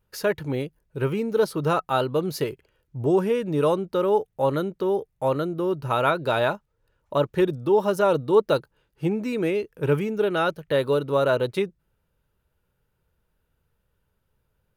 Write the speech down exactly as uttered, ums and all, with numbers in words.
इकसठ में रवींद्र सुधा एल्बम से बोहे निरोंतरो ओनंतो ओनंदो धारा गाया और फिर दो हजार दो तक हिंदी में रवींद्रनाथ टैगोर द्वारा रचित